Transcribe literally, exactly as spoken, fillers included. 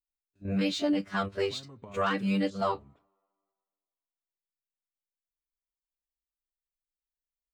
Mission accomplished. Drive unit locked.